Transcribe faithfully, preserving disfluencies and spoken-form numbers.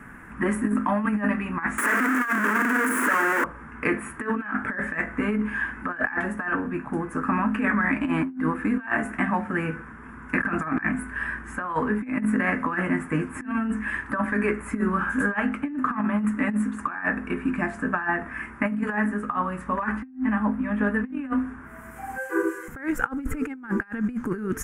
This is only going to be my second time doing this, so it's still not perfected, but I just thought it would be cool to come on camera and do it for you guys, and hopefully it comes out nice. So if you're into that, go ahead and stay tuned. Don't forget to like and comment and subscribe if you catch the vibe. Thank you guys as always for watching, and I hope you enjoy the video. First, I'll be taking my Gotta Be Glued